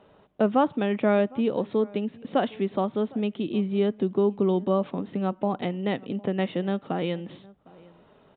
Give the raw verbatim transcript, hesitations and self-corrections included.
A vast majority also thinks such resources make it easier to go global from Singapore and nab international clients.